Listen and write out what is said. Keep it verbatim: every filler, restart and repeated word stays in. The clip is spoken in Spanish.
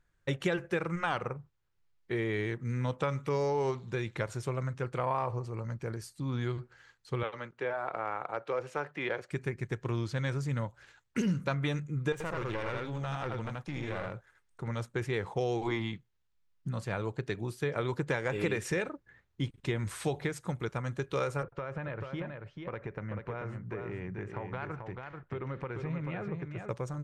Hay que alternar, eh, no tanto dedicarse solamente al trabajo, solamente al estudio, solamente a, a- a todas esas actividades que te, que te producen eso, sino también desarrollar alguna, alguna actividad como una especie de hobby, no sé, algo que te guste, algo que te haga Sí, crecer y que enfoques completamente toda esa, toda esa energía para que también puedas de- desahogarte. Pero me parece genial lo que te está pasando.